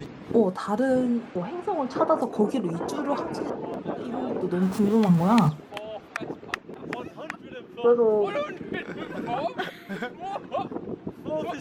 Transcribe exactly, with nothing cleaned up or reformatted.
어 다른 뭐 행성을 찾아서 거기로 이주를 하지 이런 것도 너무 궁금한 거야. 그래서